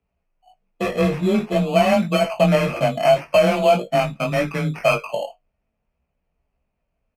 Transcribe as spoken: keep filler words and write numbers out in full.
It is used in land reclamation as firewood and for making charcoal.